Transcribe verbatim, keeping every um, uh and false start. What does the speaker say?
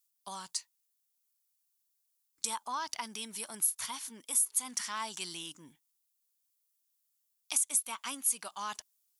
Ort. Der Ort, an dem wir uns treffen, ist zentral gelegen. Es ist der einzige Ort,